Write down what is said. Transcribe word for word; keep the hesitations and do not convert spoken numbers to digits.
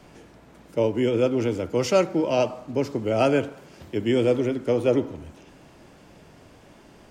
kao bio zadužen za košarku, a Boško Beaver je bio zadužen kao za rukomet.